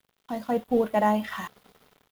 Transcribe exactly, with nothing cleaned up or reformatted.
ค่อยๆพูดก็ได้ค่ะ